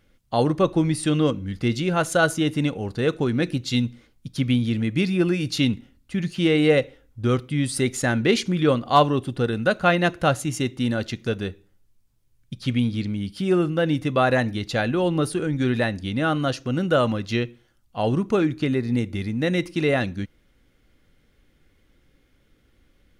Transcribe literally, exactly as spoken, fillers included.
Avrupa Komisyonu mülteci hassasiyetini ortaya koymak için iki bin yirmi bir yılı için Türkiye'ye dört yüz seksen beş milyon avro tutarında kaynak tahsis ettiğini açıkladı. iki bin yirmi iki yılından itibaren geçerli olması öngörülen yeni anlaşmanın da amacı, Avrupa ülkelerini derinden etkileyen göç